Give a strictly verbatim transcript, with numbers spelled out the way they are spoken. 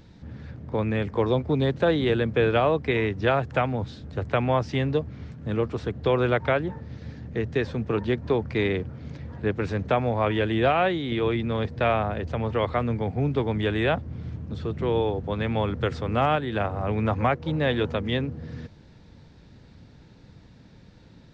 con el cordón cuneta y el empedrado que ya estamos, ya estamos haciendo en el otro sector de la calle. Este es un proyecto que le presentamos a Vialidad y hoy no está, estamos trabajando en conjunto con Vialidad. Nosotros ponemos el personal y la, algunas máquinas, ellos también